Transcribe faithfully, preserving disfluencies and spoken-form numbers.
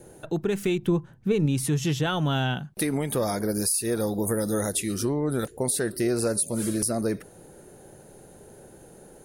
o prefeito Vinícius Djalma. Tem muito a agradecer ao governador Ratinho Júnior, com certeza disponibilizando aí